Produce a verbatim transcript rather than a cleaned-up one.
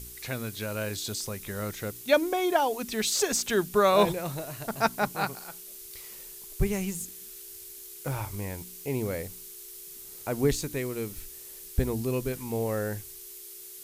Return of the Jedi is just like Euro Trip. You made out with your sister, bro. I know. But yeah, he's... Oh, man. Anyway, I wish that they would have been a little bit more